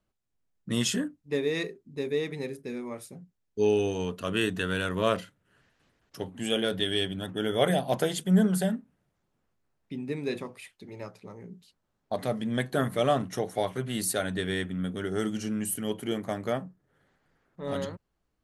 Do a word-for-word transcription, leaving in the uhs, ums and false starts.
Ne işi? Deveye, deveye bineriz deve varsa. Oo tabii develer var. Çok güzel ya deveye binmek böyle var ya. Ata hiç bindin mi sen? Bindim de çok küçüktüm yine hatırlamıyorum ki. Ata binmekten falan çok farklı bir his yani deveye binmek. Böyle hörgücünün üstüne oturuyorsun kanka. Ha.